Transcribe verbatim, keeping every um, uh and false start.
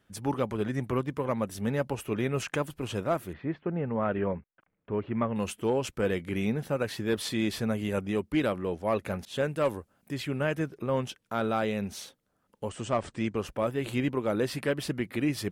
Πιτσμπουργκ αποτελεί την πρώτη προγραμματισμένη αποστολή ενός σκάφους προσεδάφισης τον Ιανουάριο. Το όχημα γνωστό ως Peregrine θα ταξιδέψει σε ένα γιγαντιαίο πύραυλο Vulcan Centaur της United Launch Alliance. Ωστόσο, αυτή η προσπάθεια έχει ήδη προκαλέσει κάποιες επικρίσεις